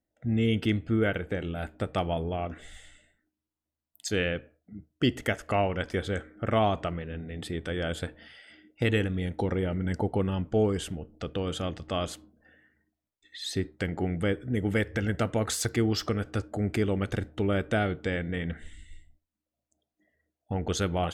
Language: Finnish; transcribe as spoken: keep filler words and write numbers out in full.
niinkin pyöritellä, että tavallaan se pitkät kaudet ja se raataminen, niin siitä jäi se hedelmien korjaaminen kokonaan pois, mutta toisaalta taas sitten kun ve, niin kuin Vettelin tapauksessakin uskon, että kun kilometrit tulee täyteen, niin onko se vaan